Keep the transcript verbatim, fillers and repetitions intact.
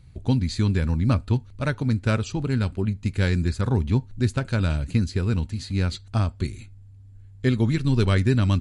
o condición de anonimato para comentar sobre la política en desarrollo, destaca la agencia de noticias A P. El gobierno de Biden ha mantenido